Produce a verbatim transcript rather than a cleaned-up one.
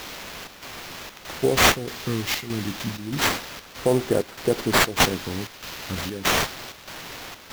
trois cent un chemin des Tibouls, trente-quatre, quatre cent cinquante à Vias.